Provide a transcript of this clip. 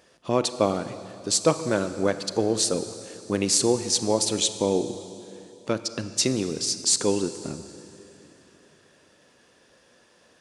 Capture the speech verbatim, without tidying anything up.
Hard by, the stockman wept also when he saw his master's bowl, but Antinous scolded them.